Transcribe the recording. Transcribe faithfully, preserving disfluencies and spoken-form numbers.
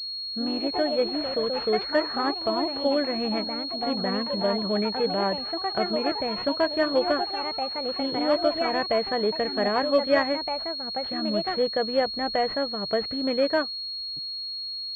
मेरे तो यही सोच सोचकर हाथ पांव फूल रहे हैं कि बैंक बंद होने के बाद अब मेरे पैसों का क्या होगा। सीईओ तो सारा पैसा लेकर फरार हो गया है। क्या मुझे कभी अपना पैसा वापस भी मिलेगा?